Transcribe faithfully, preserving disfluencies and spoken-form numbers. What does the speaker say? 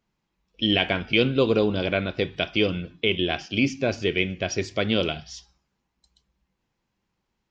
La canción logró una gran aceptación en las listas de ventas españolas.